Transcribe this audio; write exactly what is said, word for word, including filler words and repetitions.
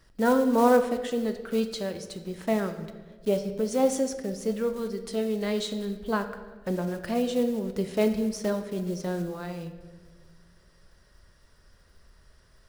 No more affectionate creature is to be found, yet he possesses considerable determination and pluck, and on occasion will defend himself in his own way.